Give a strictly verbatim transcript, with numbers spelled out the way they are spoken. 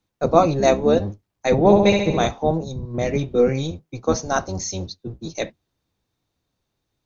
About eleven, I walked back to my home in Marybury because nothing seemed to be happening.